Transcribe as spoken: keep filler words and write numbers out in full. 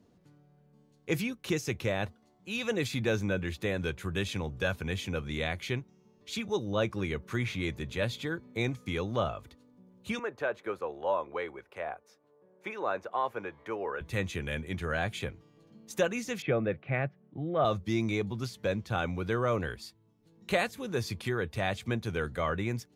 If you kiss a cat, even if she doesn't understand the traditional definition of the action, she will likely appreciate the gesture and feel loved. Human touch goes a long way with cats. Felines often adore attention and interaction. Studies have shown that cats love being able to spend time with their owners. Cats with a secure attachment to their guardians